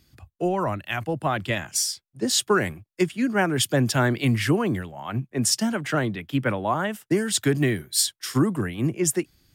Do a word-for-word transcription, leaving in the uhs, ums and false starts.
or on Apple Podcasts. This spring, if you'd rather spend time enjoying your lawn instead of trying to keep it alive, there's good news. TruGreen is the